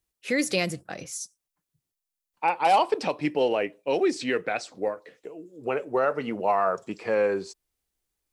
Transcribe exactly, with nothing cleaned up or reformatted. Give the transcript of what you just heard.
Here's Dan's advice. I, I often tell people, like, always do your best work when, wherever you are, because